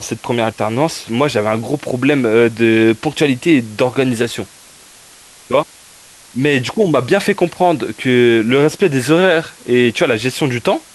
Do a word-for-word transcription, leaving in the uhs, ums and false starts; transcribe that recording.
Cette première alternance, moi j'avais un gros problème euh, de ponctualité et d'organisation. Tu vois. Mais du coup, on m'a bien fait comprendre que le respect des horaires et tu vois, la gestion du temps,